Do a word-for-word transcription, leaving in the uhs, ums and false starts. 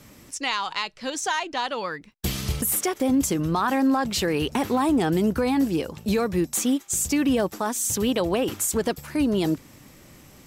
It's now at cosi dot org. Step into modern luxury at Langham in Grandview. Your boutique Studio Plus suite awaits with a premium